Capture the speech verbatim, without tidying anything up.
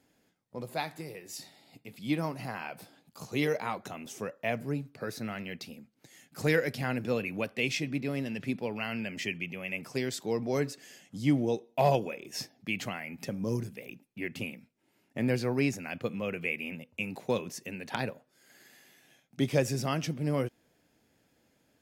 Well, the fact is, if you don't have clear outcomes for every person on your team, clear accountability, what they should be doing and the people around them should be doing, and clear scoreboards, you will always be trying to motivate your team. And there's a reason I put motivating in quotes in the title. Because as entrepreneurs,